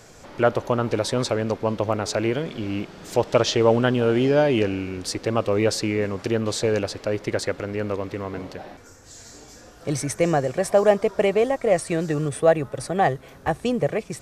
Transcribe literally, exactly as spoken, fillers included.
Platos con antelación sabiendo cuántos van a salir, y Foster lleva un año de vida y el sistema todavía sigue nutriéndose de las estadísticas y aprendiendo continuamente. El sistema del restaurante prevé la creación de un usuario personal a fin de registrar